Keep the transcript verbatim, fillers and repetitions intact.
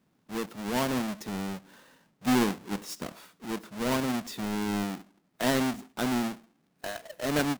with wanting to deal with stuff, with wanting to, and I mean, uh, and I'm